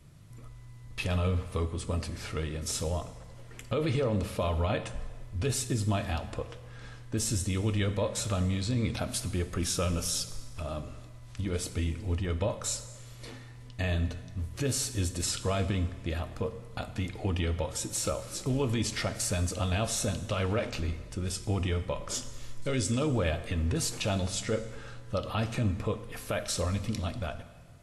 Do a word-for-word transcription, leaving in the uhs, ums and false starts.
piano, vocals one, two, three, and so on. Over here on the far right, this is my output. This is the audio box that I'm using. It happens to be a PreSonus um, U S B audio box. And this is describing the output at the audio box itself. So all of these track sends are now sent directly to this audio box. There is nowhere in this channel strip that I can put effects or anything like that.